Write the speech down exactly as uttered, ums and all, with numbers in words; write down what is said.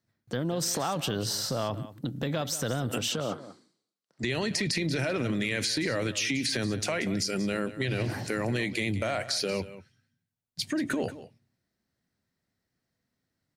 they're no slouches. So big ups to them for sure. The only two teams ahead of them in the A F C are the Chiefs and the Titans, and they're, you know, they're only a game back. So it's pretty cool.